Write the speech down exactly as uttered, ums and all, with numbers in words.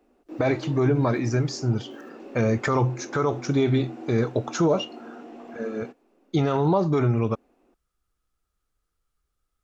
belki bölüm var, izlemişsindir. Ee, Kör Okçu, Kör Okçu diye bir e, okçu var. Ee, inanılmaz bölümdür o da.